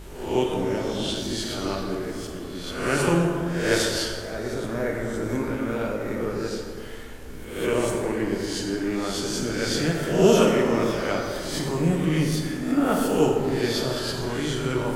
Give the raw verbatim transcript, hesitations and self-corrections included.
Εγώ το μέλλον θα συζητήσει ξανά με την εκθέση. Ευχαριστώ. Γεια σας. Καλή σας μέρα και σας δίνω καλημέρα οι κορδές. Ευχαριστώ πολύ για τη σημερινή μας συνεργασία. Όσα γρήγορα θα κάνω. Συμφωνία του Λίτς. Τι είναι αυτό που εσάς ξεχωρίζει το έργο